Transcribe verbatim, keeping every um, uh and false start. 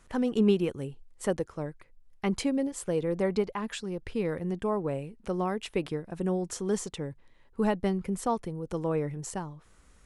"Coming immediately," said the clerk, and two minutes later there did actually appear in the doorway the large figure of an old solicitor who had been consulting with the lawyer himself.